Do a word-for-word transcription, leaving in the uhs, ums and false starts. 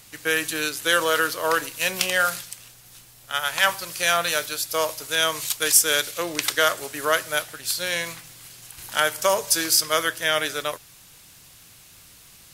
Two pages, their letter's already in here. Uh, Hamilton County, I just talked to them. They said, oh, we forgot, we'll be writing that pretty soon. I've talked to some other counties. I don't